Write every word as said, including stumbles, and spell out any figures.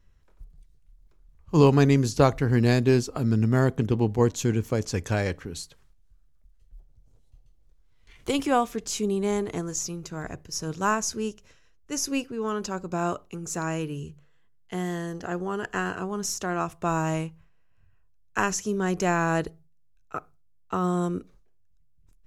Hello, my name is Doctor Hernandez. I'm an American Double Board Certified Psychiatrist. Thank you all for tuning in and listening to our episode last week. This week we want to talk about anxiety, and I want to I want to start off by asking my dad, um,